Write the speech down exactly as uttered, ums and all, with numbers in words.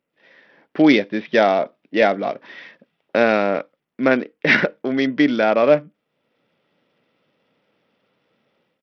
Poetiska jävlar. Uh, men, och min bildlärare.